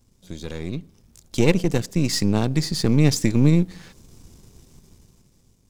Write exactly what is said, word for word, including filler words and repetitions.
στο Ισραήλ και έρχεται αυτή η συνάντηση σε μια στιγμή